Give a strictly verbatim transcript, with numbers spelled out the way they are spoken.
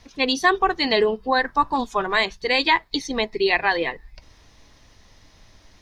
Se caracterizan por tener un cuerpo con forma de estrella y simetría radial.